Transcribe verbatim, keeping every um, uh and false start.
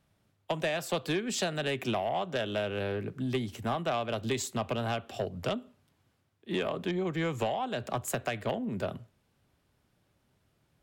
Om det är så att du känner dig glad eller liknande över att lyssna på den här podden, ja, du gjorde ju valet att sätta igång den.